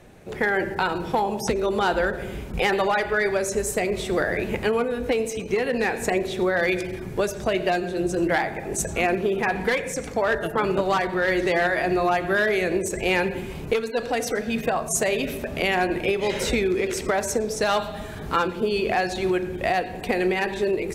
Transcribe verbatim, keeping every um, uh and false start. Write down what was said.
parent um, home, single mother, and the library was his sanctuary. And one of the things he did in that sanctuary was play Dungeons and Dragons. And he had great support from the library there and the librarians, and it was the place where he felt safe and able to express himself. Um, he, as you would uh, can imagine,